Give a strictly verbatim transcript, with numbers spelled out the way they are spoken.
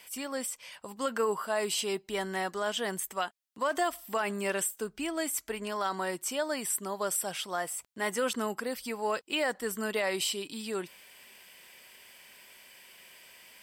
превратилась в благоухающее пенное блаженство. Вода в ванне расступилась, приняла мое тело и снова сошлась, надежно укрыв его и от изнуряющей июль.